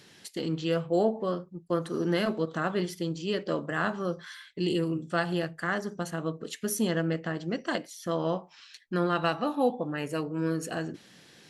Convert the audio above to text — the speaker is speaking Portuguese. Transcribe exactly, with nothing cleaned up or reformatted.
estendia roupa, enquanto, né, eu botava, ele estendia, dobrava, ele, eu varria a casa, eu passava, tipo assim, era metade, metade, só não lavava roupa, mas algumas,